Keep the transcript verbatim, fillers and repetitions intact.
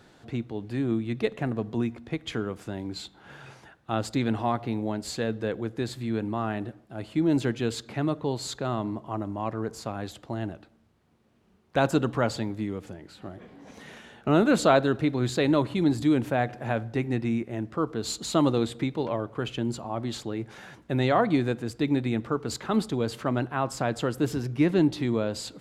people do, you get kind of a bleak picture of things. Uh, Stephen Hawking once said that with this view in mind, uh, humans are just chemical scum on a moderate-sized planet. That's a depressing view of things, right? On the other side, there are people who say, no, humans do in fact have dignity and purpose. Some of those people are Christians, obviously, and they argue that this dignity and purpose comes to us from an outside source. This is given to us